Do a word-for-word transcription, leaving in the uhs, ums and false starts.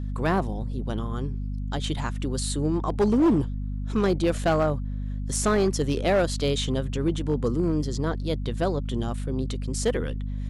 Gravel, he went on. I should have to assume a balloon. My dear fellow, the science of the aerostation of dirigible balloons is not yet developed enough for me to consider it.